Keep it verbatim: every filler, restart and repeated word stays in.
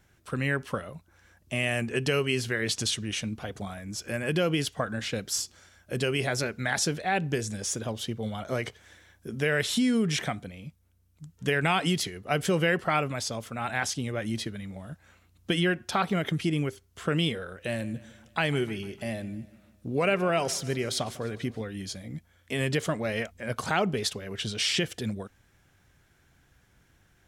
Premiere Pro, and Adobe's various distribution pipelines and Adobe's partnerships. Adobe has a massive ad business that helps people want, like, they're a huge company. They're not YouTube. I feel very proud of myself for not asking you about YouTube anymore. But you're talking about competing with Premiere and iMovie and whatever else video software that people are using in a different way, in a cloud-based way, which is a shift in work.